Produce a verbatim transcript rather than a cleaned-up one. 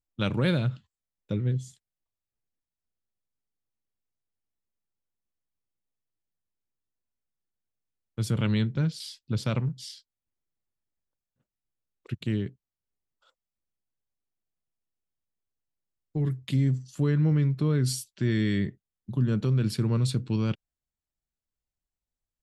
La rueda, tal vez. Las herramientas, las armas. Porque, porque fue el momento este, culminante donde el ser humano se pudo dar